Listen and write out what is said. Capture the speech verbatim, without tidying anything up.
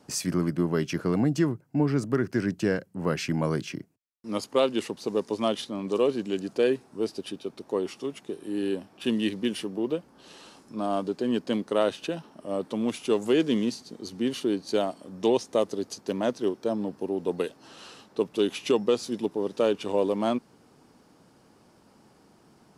світловідбиваючих елементів може зберегти життя вашій малечі. Насправді, щоб себе позначити на дорозі, для дітей вистачить от такої штучки. І чим їх більше буде на дитині, тим краще, тому що видимість збільшується до ста тридцяти метрів у темну пору доби. Тобто, якщо без світлоповертаючого елементу